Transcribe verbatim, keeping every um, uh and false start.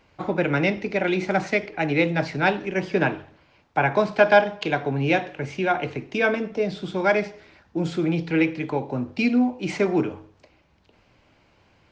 permanente que realiza la S E C a nivel nacional y regional para constatar que la comunidad reciba efectivamente en sus hogares un suministro eléctrico continuo y seguro.